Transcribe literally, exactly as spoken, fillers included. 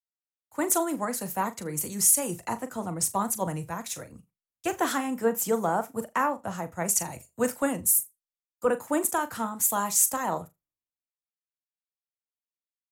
Quince only works with factories that use safe, ethical, and responsible manufacturing. Get the high-end goods you'll love without the high price tag with Quince. Go to quince dot com slash style